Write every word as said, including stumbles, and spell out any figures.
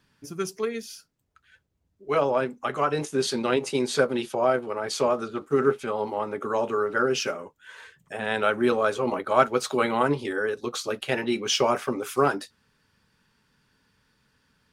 into this, please? Well, I, I got into this in nineteen seventy-five when I saw the Zapruder film on the Geraldo Rivera show. And I realized, oh my God, what's going on here? It looks like Kennedy was shot from the front.